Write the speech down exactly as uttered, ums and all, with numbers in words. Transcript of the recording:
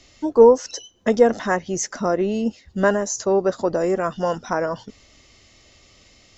او گفت اگر پرهیزکاری من از تو به خدای رحمان پناه می